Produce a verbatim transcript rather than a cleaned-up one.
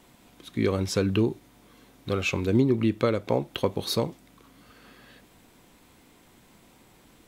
parce qu'il y aura une salle d'eau dans la chambre d'amis. N'oubliez pas la pente, trois pour cent.